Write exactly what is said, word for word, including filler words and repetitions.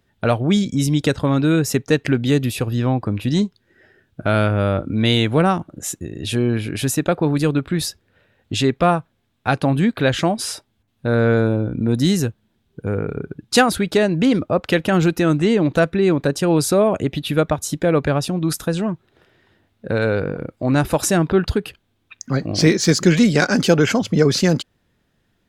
Alors oui, Izmi quatre-vingt-deux, c'est peut-être le biais du survivant, comme tu dis. Euh, mais voilà, je, je, je sais pas quoi vous dire de plus. J'ai pas attendu que la chance euh, me dise euh, tiens, ce week-end, bim, hop, quelqu'un a jeté un dé, on t'a appelé, on t'a tiré au sort, et puis tu vas participer à l'opération douze treize juin. Euh, on a forcé un peu le truc. Ouais, on... c'est, c'est ce que je dis, il y a un tiers de chance, mais il y a aussi un tiers